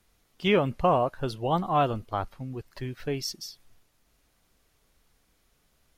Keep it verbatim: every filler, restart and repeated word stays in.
Geon Park has one island platform with two faces.